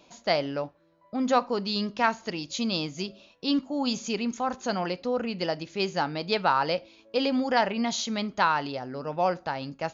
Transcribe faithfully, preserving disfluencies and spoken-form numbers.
Castello, un gioco di incastri cinesi in cui si rinforzano le torri della difesa medievale e le mura rinascimentali, a loro volta incastrate